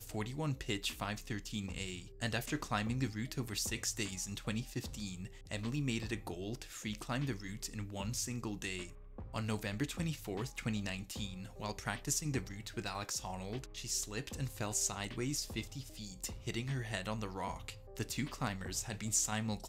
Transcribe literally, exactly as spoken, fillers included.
forty-one pitch five thirteen A, and after climbing the route over six days in twenty fifteen, Emily made it a goal to free climb the route in one single day. On November twenty-fourth, twenty nineteen, while practicing the route with Alex Honnold, she slipped and fell sideways fifty feet, hitting her head on the rock. The two climbers had been simul